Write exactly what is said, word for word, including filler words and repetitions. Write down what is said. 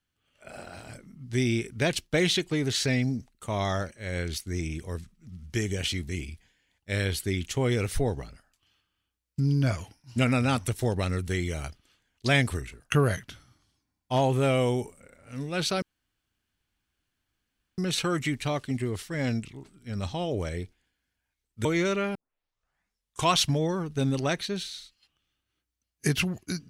Uh, the that's basically the same car as the, or big S U V, as the Toyota four runner. No. No, no, not the four runner, the uh, Land Cruiser. Correct. Although, unless I misheard you talking to a friend in the hallway, the Toyota costs more than the Lexus? It's